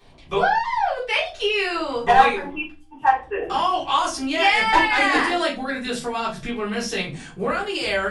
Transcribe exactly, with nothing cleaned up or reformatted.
But, woo! Thank you. And I'm from Houston, Texas. Oh, awesome! Yeah, yeah. I, I feel like we're gonna do this for a while because people are missing. We're on the air.